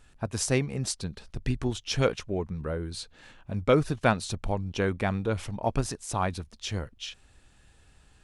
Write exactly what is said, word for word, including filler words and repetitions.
At the same instant the people's churchwarden rose, and both advanced upon Joe Gander from opposite sides of the church.